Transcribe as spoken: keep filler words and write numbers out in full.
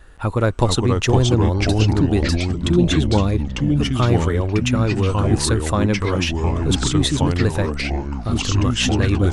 How could I possibly join them on the little bit, two inches wide, of ivory on which I work with so fine a brush as produces little effect after much labour?